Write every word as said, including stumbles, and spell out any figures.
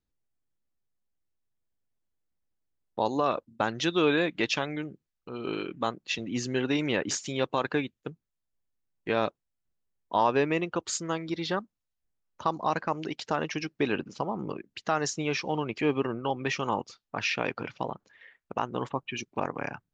Valla bence de öyle. Geçen gün e, ben şimdi İzmir'deyim ya, İstinye Park'a gittim. Ya A V M'nin kapısından gireceğim. Tam arkamda iki tane çocuk belirdi, tamam mı? Bir tanesinin yaşı on on iki, öbürünün on beş on altı aşağı yukarı falan. Benden ufak çocuklar bayağı.